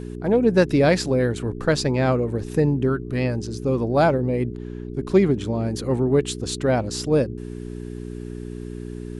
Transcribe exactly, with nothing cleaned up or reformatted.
I noted that the ice layers were pressing out over thin dirt bands as though the latter made the cleavage lines over which the strata slid.